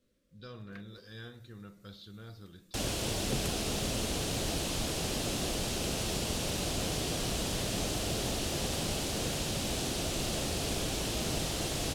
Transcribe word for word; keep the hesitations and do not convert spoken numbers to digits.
Donnell è anche un appassionato lettore.